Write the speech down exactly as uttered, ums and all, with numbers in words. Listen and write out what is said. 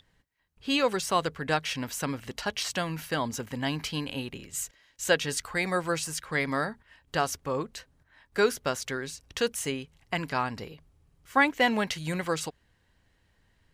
He oversaw the production of some of the touchstone films of the nineteen eighties, such as Kramer versus Kramer, Das Boot, Ghostbusters, Tootsie, and Gandhi. Frank then went to Universal